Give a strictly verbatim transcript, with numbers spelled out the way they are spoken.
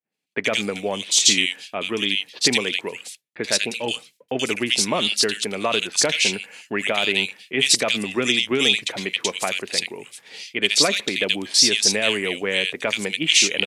the government wants to uh, really stimulate growth. Because I think oh, over the recent months, there's been a lot of discussion regarding, is the government really willing to commit to a five percent growth? It is likely that we'll see a scenario where the government issue an